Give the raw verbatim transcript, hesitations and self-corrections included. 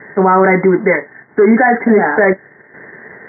So why would I do it there? So you guys can yeah. expect